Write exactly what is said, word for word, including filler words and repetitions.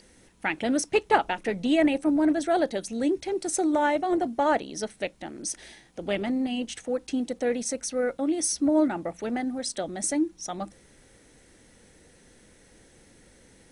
Franklin was picked up after D N A from one of his relatives linked him to saliva on the bodies of victims. The women aged fourteen to thirty-six were only a small number of women who are still missing. Some of